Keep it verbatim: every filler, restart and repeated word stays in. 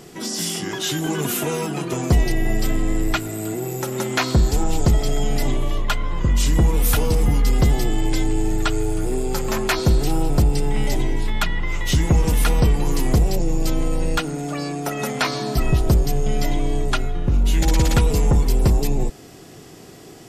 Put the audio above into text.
Shit, she wanna fuck with the wolves. She wanna fuck with the wolves. She wanna fuck with the wolves. She wanna fuck with the wolves.